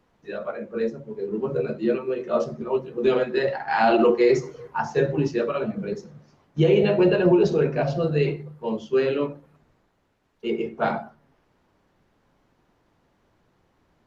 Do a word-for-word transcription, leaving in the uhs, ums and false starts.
publicidad para empresas, porque el Grupo Alternativo nos hemos dedicado últimamente a lo que es hacer publicidad para las empresas. Y ahí me cuenta, Julio, sobre el caso de Consuelo eh, Spa.